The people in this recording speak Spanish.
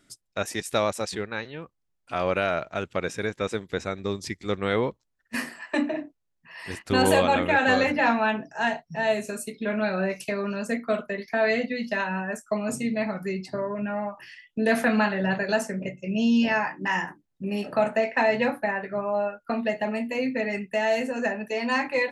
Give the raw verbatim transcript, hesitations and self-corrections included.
Así estabas hace un año, ahora al parecer estás empezando un ciclo nuevo. No sé Estuvo a por la qué ahora le mejor. llaman a, a eso ciclo nuevo, de que uno se corte el cabello y ya es como si, mejor dicho, uno le fue mal en la relación que tenía, nada. Mi corte de cabello fue algo completamente diferente a eso, o sea, no tiene nada que ver